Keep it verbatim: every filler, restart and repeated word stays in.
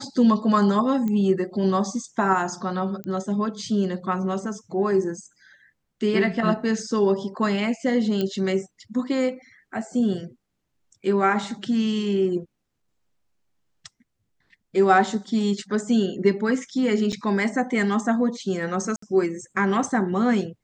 acostuma com uma nova vida, com o nosso espaço, com a nova- nossa rotina, com as nossas coisas, ter aquela Uhum. pessoa que conhece a gente, mas porque assim, eu acho que eu acho que, tipo assim, depois que a gente começa a ter a nossa rotina, nossas coisas, a nossa mãe